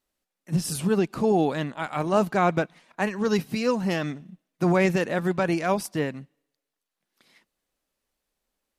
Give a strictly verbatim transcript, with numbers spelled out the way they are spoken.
this is really cool, and I, I love God, but I didn't really feel him the way that everybody else did.